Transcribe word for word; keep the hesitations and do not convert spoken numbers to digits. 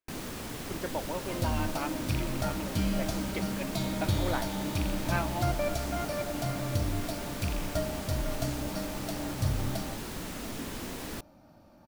คุณจะบอกว่าเวลาตามตามแต่คุณเก็บเงินตั้งเท่าไหร่ค่าห้อง